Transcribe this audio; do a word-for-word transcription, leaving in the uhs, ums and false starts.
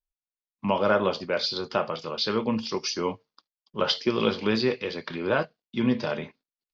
Malgrat les diverses etapes de la seva construcció, l'estil de l'església és equilibrat i unitari.